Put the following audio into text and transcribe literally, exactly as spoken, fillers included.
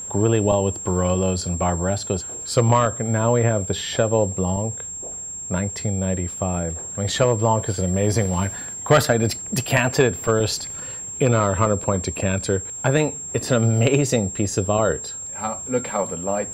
really well with Barolos and Barbarescos. So Mark, now we have the Cheval Blanc nineteen ninety-five. I mean, Cheval Blanc is an amazing wine. Of course, I dec decanted it first in our hundred point decanter. I think it's an amazing piece of art. How, look how the light